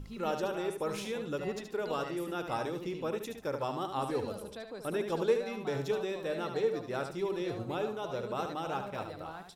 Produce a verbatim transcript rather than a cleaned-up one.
રાજાને પર્શિયન લઘુચિત્રવાદીઓના કાર્યોથી પરિચિત કરવામાં આવ્યો હતો અને કમલેદ્દીન બેહઝદે તેના બે વિદ્યાર્થીઓને હુમાયુના દરબારમાં રાખ્યા હતા.